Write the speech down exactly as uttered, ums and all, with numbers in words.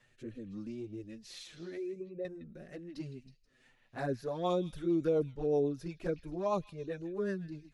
after him leaning and straining and bending, as on through their bowls he kept walking and wending,